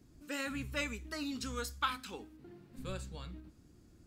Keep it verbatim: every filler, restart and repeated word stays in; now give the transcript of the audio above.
Very, very dangerous battle. First one.